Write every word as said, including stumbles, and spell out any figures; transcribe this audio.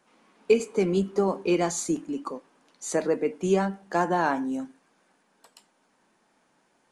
Este mito era cíclico, se repetía cada año.